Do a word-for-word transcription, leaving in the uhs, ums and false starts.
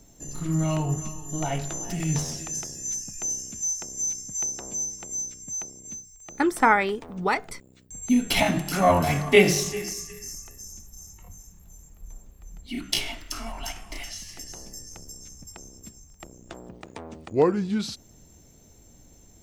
grow like this. I'm sorry, what? You can't grow like this. You can't grow like this. What did you say?